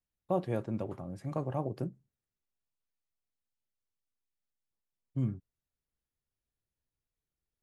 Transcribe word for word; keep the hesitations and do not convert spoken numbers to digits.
돼야 된다고 나는 생각을 하거든. 음,